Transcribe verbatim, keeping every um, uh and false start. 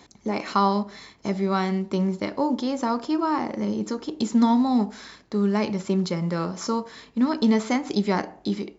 like how everyone thinks that oh gays are okay what like it's okay it's normal to like the same gender so you know in a sense if you are if